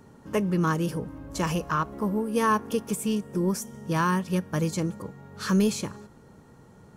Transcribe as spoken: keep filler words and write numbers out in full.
तक बीमारी हो, चाहे आपको हो या आपके किसी दोस्त, यार या परिजन को, हमेशा